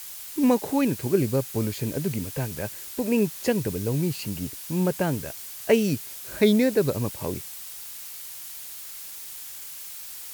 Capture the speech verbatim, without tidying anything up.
ꯃꯈꯣꯏꯅ ꯊꯣꯛꯍꯜꯂꯤꯕ ꯄꯣꯂꯨꯁꯟ ꯑꯗꯨꯒꯤ ꯃꯇꯥꯡꯗ ꯄꯨꯛꯅꯤꯡ ꯆꯪꯗꯕ ꯂꯧꯃꯤꯁꯤꯡꯒꯤ ꯃꯇꯥꯡꯗ ꯑꯩ ꯍꯩꯅꯗꯕ ꯑꯃ ꯐꯥꯎꯏ꯫